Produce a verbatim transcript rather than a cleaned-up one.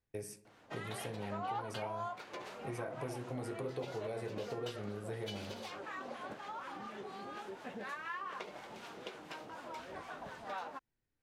Entonces, ellos tenían como esa, esa, pues como ese protocolo de hacerlo todos los fines de semana.